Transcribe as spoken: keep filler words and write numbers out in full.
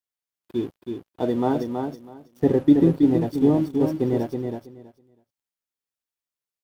que, que además, además se repiten generación tras generación.